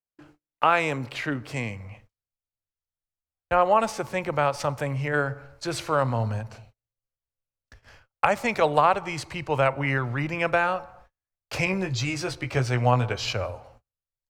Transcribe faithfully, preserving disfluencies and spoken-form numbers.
I am true king. Now, I want us to think about something here just for a moment. I think a lot of these people that we are reading about came to Jesus because they wanted a show.